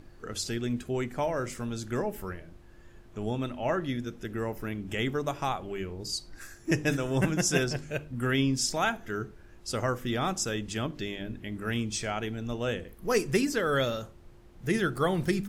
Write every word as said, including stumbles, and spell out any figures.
of stealing toy cars from his girlfriend. The woman argued that the girlfriend gave her the Hot Wheels, and the woman says Green slapped her, so her fiance jumped in and Green shot him in the leg. Wait, these are uh, these are grown people.